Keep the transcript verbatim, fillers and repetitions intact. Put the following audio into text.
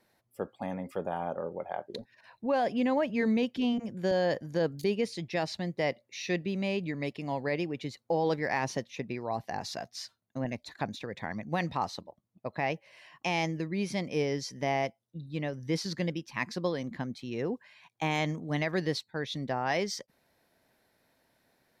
for planning for that or what have you? Well, you know what? You're making the the biggest adjustment that should be made, you're making already, which is all of your assets should be Roth assets when it comes to retirement, when possible. Okay. And the reason is that, you know, this is going to be taxable income to you. And whenever this person dies,